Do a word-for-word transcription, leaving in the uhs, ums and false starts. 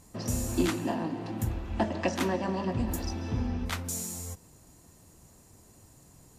Y la acercarse a una llama y la quemarse.